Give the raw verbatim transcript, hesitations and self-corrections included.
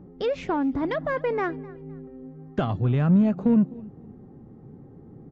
এর সন্ধানও পাবে না। তাহলে আমি এখন